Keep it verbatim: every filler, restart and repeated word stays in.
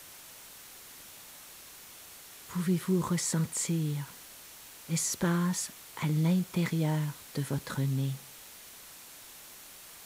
Pouvez-vous ressentir l'espace à l'intérieur de votre nez?